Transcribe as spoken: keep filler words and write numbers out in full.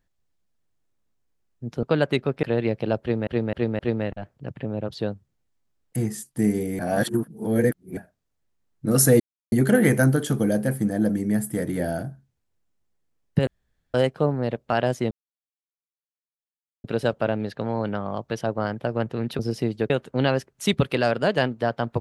Entonces, chocolatico que creería que la primera, primera, primera, la primera opción. Este, ah, pobre- no sé, yo creo que tanto chocolate al final a mí me hastiaría. Pero de comer para siempre, o sea, para mí es como, no, pues aguanta, aguanta un chocolate. Sí, yo creo, una vez, sí, porque la verdad ya, ya tampoco.